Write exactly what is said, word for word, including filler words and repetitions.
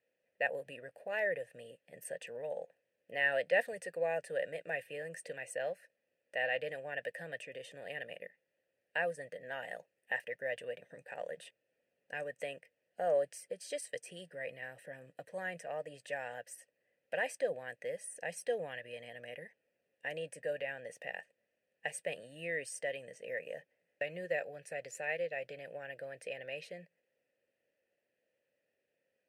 that will be required of me in such a role. Now, it definitely took a while to admit my feelings to myself that I didn't want to become a traditional animator. I was in denial after graduating from college. I would think, oh, it's it's just fatigue right now from applying to all these jobs, but I still want this. I still want to be an animator. I need to go down this path. I spent years studying this area. I knew that once I decided I didn't want to go into animation,